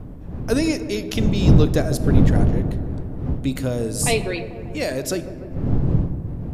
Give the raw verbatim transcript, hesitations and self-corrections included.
I think it, it can be looked at as pretty tragic because... I agree. Yeah, it's like